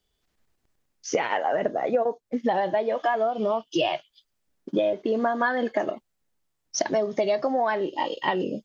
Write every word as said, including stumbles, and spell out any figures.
Ya, la verdad, yo, la verdad, yo calor no quiero. Ya estoy mamá del calor. O sea, me gustaría como al, al, al,